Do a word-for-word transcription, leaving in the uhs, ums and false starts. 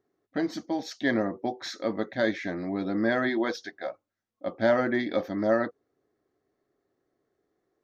Principal Skinner books of vacation with a Mary Westicker, a parody of American